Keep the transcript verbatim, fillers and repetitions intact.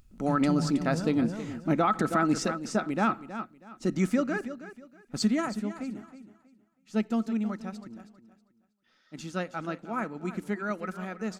born illness testing, and my doctor finally set, set me down. Said, do you feel good? I said, yeah, I feel okay now. She's like, don't do any more testing. And she's like, I'm like, why? Well, we could figure out, what if I have this?